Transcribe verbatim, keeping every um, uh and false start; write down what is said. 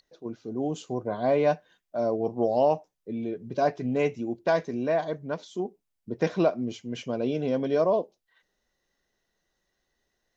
والفلوس والرعايه آه، والرعاه اللي بتاعت النادي وبتاعت اللاعب نفسه بتخلق مش مش ملايين، هي مليارات.